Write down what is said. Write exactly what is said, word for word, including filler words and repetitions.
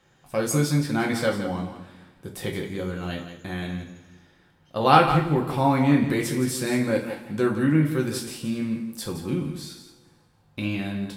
I was listening to ninety-seven point one, The Ticket, the other night, and a lot of people were calling in basically saying that they're rooting for this team to lose. And